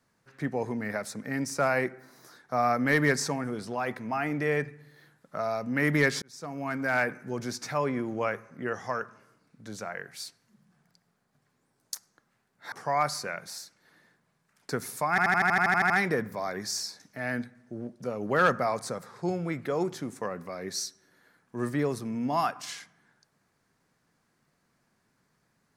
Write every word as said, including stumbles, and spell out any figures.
people who may have some insight. Uh, maybe it's someone who is like-minded. Uh, maybe it's just someone that will just tell you what your heart desires. Process to find advice and the whereabouts of whom we go to for advice reveals much